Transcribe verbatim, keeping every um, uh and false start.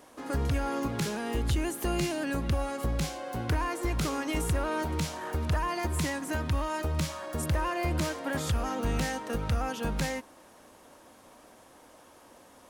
Под елкой чистую любовь праздник унесет вдаль от всех забот. Старый год прошел, и это тоже, бейби.